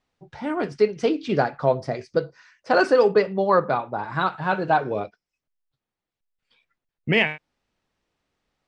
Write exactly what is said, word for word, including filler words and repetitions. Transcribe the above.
parents didn't teach you that context, but tell us a little bit more about that. How, how did that work? Man,